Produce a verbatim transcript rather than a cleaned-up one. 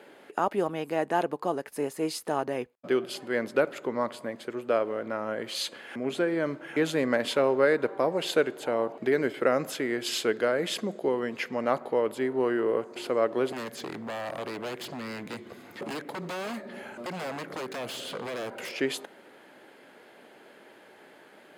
apjomīgai darbu kolekcijas izstādei. divdesmit viens darbs, ko mākslinieks ir uzdāvinājis muzejam, iezīmē savu veidu pavasari caur Dienvidu Francijas gaismu, ko viņš Monako dzīvojot savā glezniecībā arī veiksmīgi iekodē. Pirmā mirklī tās varētu šķist